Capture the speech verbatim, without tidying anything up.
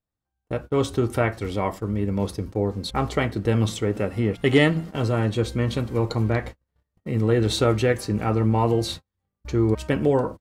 That those two factors are for me the most important. So I'm trying to demonstrate that here. Again, as I just mentioned, we'll come back in later subjects, in other models, to spend more